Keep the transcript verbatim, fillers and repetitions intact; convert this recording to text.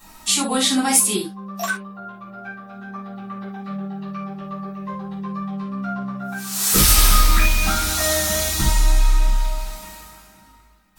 Еще больше новостей.